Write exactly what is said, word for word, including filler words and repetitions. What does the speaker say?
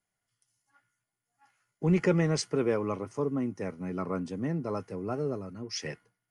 Únicament es preveu la reforma interna i l'arranjament de la teulada de la nau set.